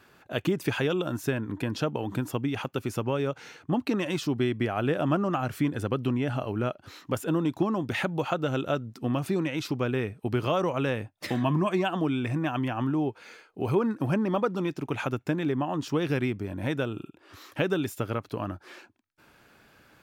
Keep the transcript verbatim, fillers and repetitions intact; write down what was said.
أكيد في حيالله إنسان إن كان شاب أو إن كان صبية، حتى في صبايا ممكن يعيشوا بعلاقة منهم عارفين إذا بدهم إياها أو لا، بس إنهم يكونوا بيحبوا حدا هالقد وما فيهم يعيشوا بلاه وبيغاروا عليه وممنوع يعملوا اللي هن عم يعملوه، وهن وهن ما بدهم يتركوا الحدا التاني اللي معهم. شوي غريب يعني. هيدا ال... هيدا اللي استغربته أنا.